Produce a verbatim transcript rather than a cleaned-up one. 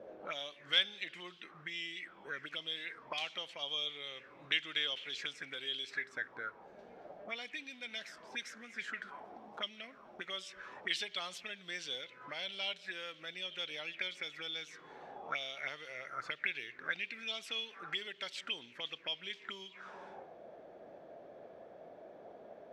uh, when it would be uh, become a part of our uh, day-to-day operations in the real estate sector? Well, I think in the next six months it should come down because it's a transparent measure. By and large, uh, many of the realtors as well as uh, have uh, accepted it, and it will also give a touchstone for the public to